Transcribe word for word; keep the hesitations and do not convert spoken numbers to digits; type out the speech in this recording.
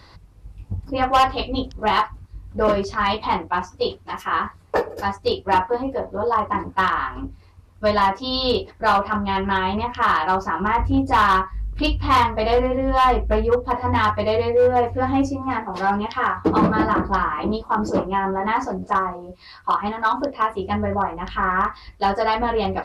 เรียกว่าเทคนิคแรปโดยใช้แผ่นพลาสติกนะคะพลาสติกแรปเพื่อให้เกิดลวดลายต่างๆเวลาที่เราทำงานไม้เนี่ยค่ะเราสามารถที่จะพลิกแพลงไปได้เรื่อยๆประยุกต์พัฒนาไปได้เรื่อยๆเพื่อให้ชิ้นงานของเราเนี่ยค่ะออกมาหลากหลายมีความสวยงามและน่าสนใจขอให้น้องๆฝึกทาสีกันบ่อยๆนะคะแล้วจะได้มาเรียนกับ